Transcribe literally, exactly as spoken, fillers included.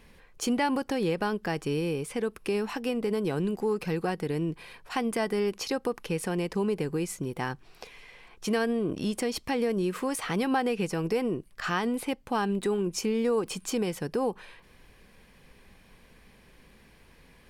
진단부터 예방까지 새롭게 확인되는 연구 결과들은 환자들 치료법 개선에 도움이 되고 있습니다. 지난 이천십팔 년 이후 사 년 만에 개정된 간세포암종 진료 지침에서도